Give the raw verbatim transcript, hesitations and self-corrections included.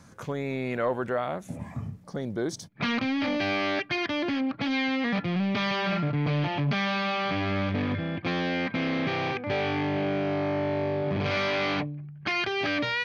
Clean overdrive, clean boost.